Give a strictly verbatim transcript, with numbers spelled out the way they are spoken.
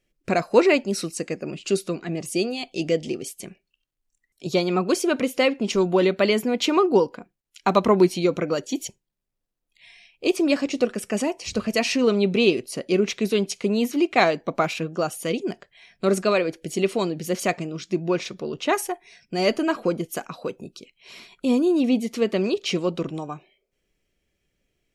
Прохожие отнесутся к этому с чувством омерзения и годливости. Я не могу себе представить ничего более полезного, чем иголка. А попробуйте ее проглотить. Этим я хочу только сказать, что хотя шилом не бреются и ручкой зонтика не извлекают попавших в глаз соринок, но разговаривать по телефону безо всякой нужды больше получаса, на это находятся охотники. И они не видят в этом ничего дурного.